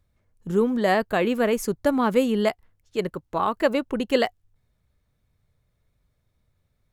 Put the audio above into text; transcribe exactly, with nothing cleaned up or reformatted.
ரூம்ல கழிவறை சுத்தமாவே இல்ல, எனக்கு பாக்கவே புடிக்கல.